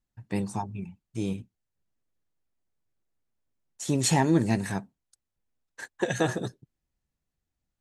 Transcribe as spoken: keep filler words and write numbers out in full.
เป็นความเห็นดีทีมแชมป์เหมือนกันครับ